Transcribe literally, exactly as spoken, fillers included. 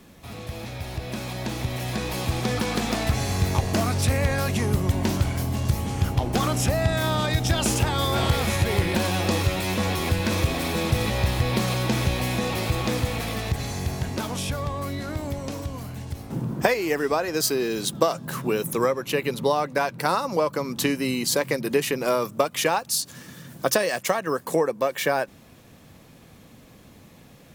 I wanna tell you, I wanna tell you just how I feel. And I will show you. Hey everybody, this is Buck with the rubber chickens blog dot com. Welcome to the second edition of Buckshots. I'll tell you, I tried to record a buckshot